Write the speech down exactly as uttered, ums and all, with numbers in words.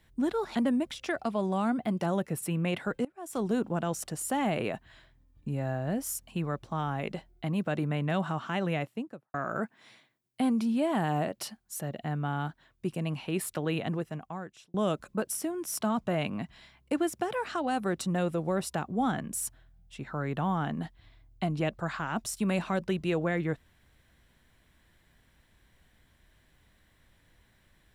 Little and a mixture of alarm and delicacy made her irresolute what else to say. "Yes," he replied. "Anybody may know how highly I think of her." "And yet," said Emma, beginning hastily and with an arch look, but soon stopping. It was better, however, to know the worst at once. She hurried on. "And yet perhaps you may hardly be aware you're